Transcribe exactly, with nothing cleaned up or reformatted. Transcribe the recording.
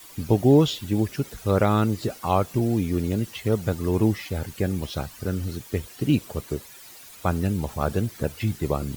بہٕ گوس یہِ وٕچھِتھ حٲران زِ آٹو یونینہٕ چھےٚ بنگلورو شہر کٮ۪ن مسافرن ہٕنٛز بہتری کھۄتہٕ پننٮ۪ن مفادن ترجیح دِوان۔